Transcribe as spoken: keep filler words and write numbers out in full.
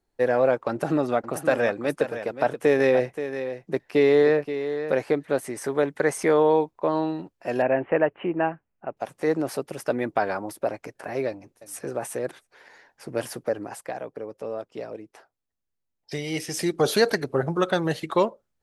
ver ahora cuánto nos va a costar realmente, porque aparte de, de, de que, por ejemplo, si sube el precio con el arancel a China, aparte nosotros también pagamos para que traigan, entonces va a ser súper, súper más caro, creo, todo aquí ahorita. Sí, sí, sí. Pues fíjate que, por ejemplo, acá en México.